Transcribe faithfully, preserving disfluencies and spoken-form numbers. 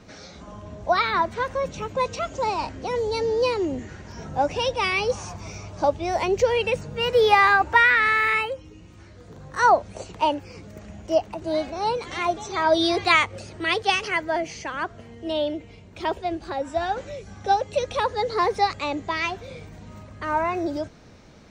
Wow, chocolate, chocolate, chocolate. Yum, yum, yum. Okay, guys. Hope you enjoyed this video. Bye. Oh, and didn't I tell you that my dad have a shop named Kelvin Puzzle? Go to Kelvin Puzzle and buy our new